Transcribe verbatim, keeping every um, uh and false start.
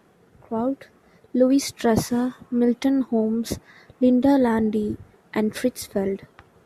Louis Stresser, Milton Holmes, Linda Landy, and Fritz Feld.